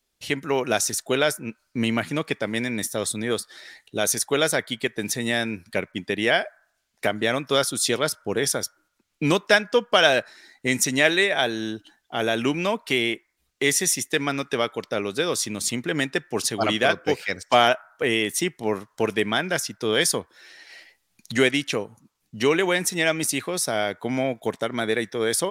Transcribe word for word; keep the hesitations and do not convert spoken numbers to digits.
ejemplo, las escuelas, me imagino que también en Estados Unidos, las escuelas aquí que te enseñan carpintería cambiaron todas sus sierras por esas. No tanto para enseñarle al, al alumno que ese sistema no te va a cortar los dedos, sino simplemente por seguridad, para por, para, eh, sí, por, por demandas y todo eso. Yo he dicho, yo le voy a enseñar a mis hijos a cómo cortar madera y todo eso,